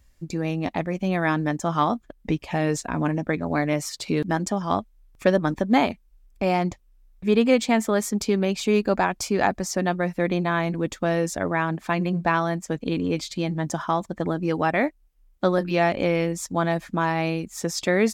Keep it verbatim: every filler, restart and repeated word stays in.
doing everything around mental health because I wanted to bring awareness to mental health for the month of May. And if you didn't get a chance to listen to, make sure you go back to episode number thirty-nine, which was around finding balance with A D H D and mental health with Olivia Wetter. Olivia is one of my sisters